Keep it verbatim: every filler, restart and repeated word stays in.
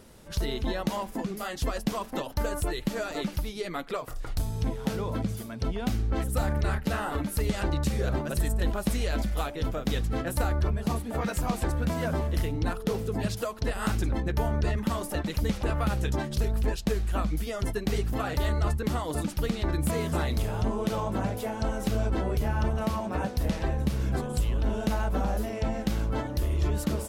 Steh hier am Off und mein Schweiß tropft, doch plötzlich hör ich, wie jemand klopft. Hey, hallo, ist jemand hier? Ich sag, na klar, und seh an die Tür. Was ist denn passiert? Frage ich verwirrt. Er sagt, komm mir raus, bevor das Haus explodiert. Ich ring nach Luft und mir stockt der Atem. Ne Bombe im Haus hätte ich nicht erwartet. Stück für Stück graben wir uns den Weg frei, rennen aus dem Haus und springen in den See rein. Chaos dans ma case, le brouillard dans ma tête. Sur le la vallée, on est jusqu'au